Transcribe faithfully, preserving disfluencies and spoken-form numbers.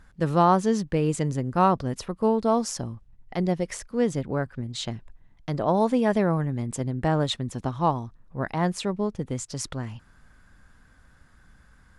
The vases, basins, and goblets were gold also, and of exquisite workmanship, and all the other ornaments and embellishments of the hall were answerable to this display.